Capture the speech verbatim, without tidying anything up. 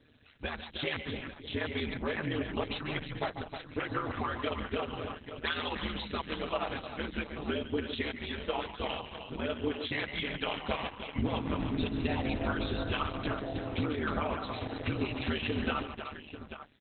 That's Champion. Champion's brand new luxury express trigger cargo Dudley. Now do something about it. Visit live with champion dot com. live with champion dot com. Welcome to Daddy versus Doctor. Through your host, pediatrician Doctor